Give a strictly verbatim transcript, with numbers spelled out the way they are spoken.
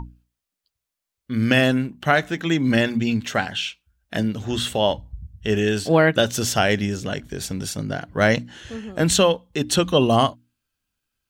men, practically men being trash, and whose fault it is or, that society is like this and this and that, right? Mm-hmm. And so it took a lot